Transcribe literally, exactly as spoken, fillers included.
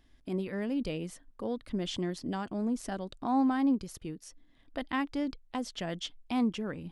In the early days, gold commissioners not only settled all mining disputes, but acted as judge and jury.